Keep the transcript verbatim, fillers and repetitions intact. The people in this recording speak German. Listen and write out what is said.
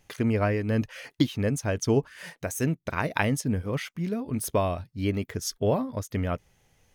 Krimireihe nennt. Ich nenne es halt so. Das sind drei einzelne Hörspiele, und zwar Jenekes Ohr aus dem Jahr